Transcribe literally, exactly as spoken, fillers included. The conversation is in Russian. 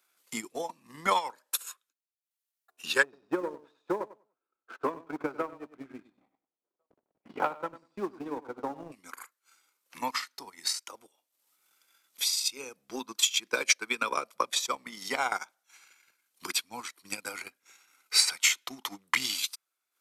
и он мертв. Я сделал все, что он приказал мне при жизни. Я отомстил за него, когда он умер. Но что из того? Все будут считать, что виноват во всем я. Быть может, меня даже сочтут убийцей.